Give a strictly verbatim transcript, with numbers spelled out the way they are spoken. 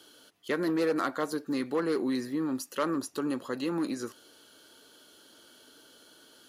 Я намерен оказывать наиболее уязвимым странам столь необходимую и заслуженную